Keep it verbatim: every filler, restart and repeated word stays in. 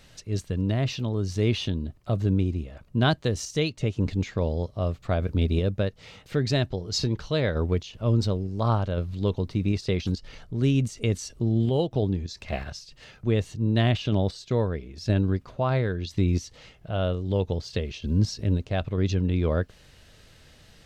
is the nationalization of the media, not the state taking control of private media. But, for example, Sinclair, which owns a lot of local T V stations, leads its local newscast with national stories and requires these uh, local stations in the capital region of New York